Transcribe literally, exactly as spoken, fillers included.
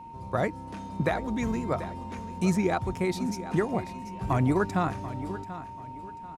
right? That would be Levo. Easy applications your way, on your time.